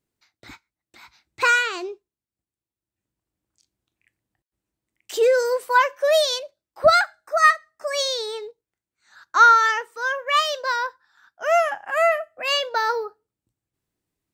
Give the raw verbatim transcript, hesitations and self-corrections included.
P p pen. Q for queen. Quack, quack, queen. R for rainbow. Er, er, rainbow.